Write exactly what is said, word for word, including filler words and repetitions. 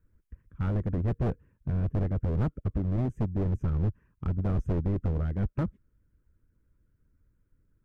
කාලයකට ඉහත තිරගත වුණත් අපි මේ සිද්ධිය නිසාම අද දවසේදී තෝරාගත්තා.